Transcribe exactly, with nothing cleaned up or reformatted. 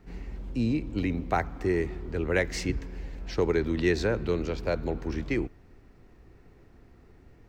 i l'impacte del Brexit sobre Dullesa doncs, ha estat molt positiu.